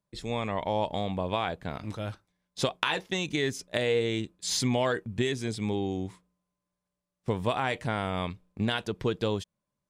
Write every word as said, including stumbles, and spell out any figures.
One are all owned by Viacom. Okay. So I think it's a smart business move for Viacom not to put those